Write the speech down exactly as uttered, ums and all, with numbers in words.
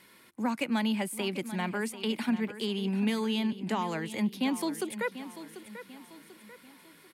Rocket Money has saved its members eight hundred eighty million dollars in canceled subscriptions.